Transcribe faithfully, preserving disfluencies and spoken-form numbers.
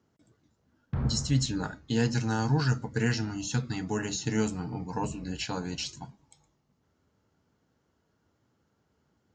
Действительно, ядерное оружие по-прежнему несет наиболее серьезную угрозу для человечества.